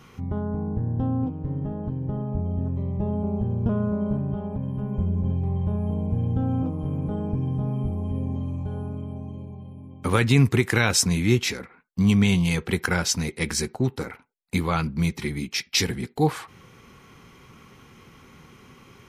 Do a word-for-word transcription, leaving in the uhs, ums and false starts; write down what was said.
В один прекрасный вечер не менее прекрасный экзекутор Иван Дмитриевич Червяков